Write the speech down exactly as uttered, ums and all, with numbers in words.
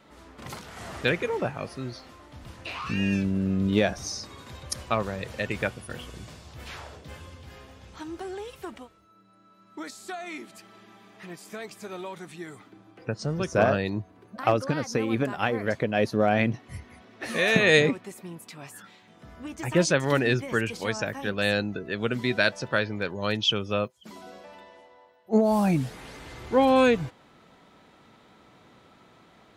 Did I get all the houses? Mm, yes. All right, Eddie got the first one. Unbelievable. We're saved! And it's thanks to the lot of you. That sounds like that? Ryan. I was gonna say, no even I hurt. recognize Ryan. Hey! I know what this means to us. We I guess everyone is British voice actor land. It wouldn't be that surprising that Ryan shows up. Ryan! Ryan!